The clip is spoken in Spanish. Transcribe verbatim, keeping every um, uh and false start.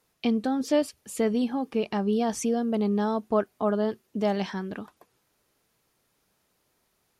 Entonces se dijo que había sido envenenado por orden de Alejandro.